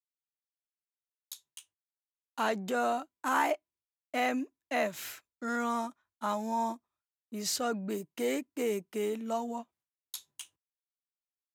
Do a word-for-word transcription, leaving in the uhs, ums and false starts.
Àjọ I M F ran àwọn ìsọ̀gbè kéékèèké lọ́wọ́